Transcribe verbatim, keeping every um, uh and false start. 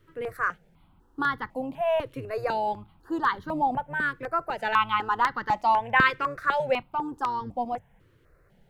เลยค่ะมาจากกรุงเทพถึงระยองคือหลายชั่วโมงมากๆแล้วก็กว่าจะลางานมาได้กว่าจะจองได้ต้องเข้าเว็บต้องจองโปรโมชั่น